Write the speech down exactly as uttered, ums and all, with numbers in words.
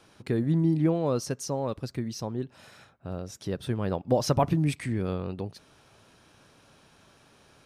Donc huit millions sept cents, euh, presque huit cent mille, euh, ce qui est absolument énorme. Bon, ça parle plus de muscu, euh, donc...